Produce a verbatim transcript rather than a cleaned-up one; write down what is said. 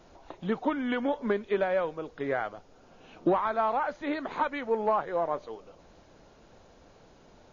لكل مؤمن الى يوم القيامة، وعلى رأسهم حبيب الله ورسوله.